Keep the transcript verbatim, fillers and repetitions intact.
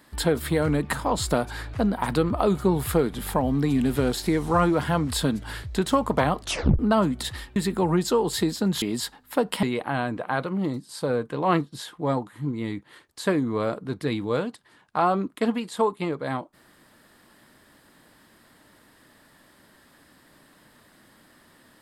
to Fiona Costa and Adam Ogleford from the University of Roehampton to talk about Note, musical resources and she's for Kelly and Adam. It's a delight to welcome you to uh, the D Word. I'm going to be talking about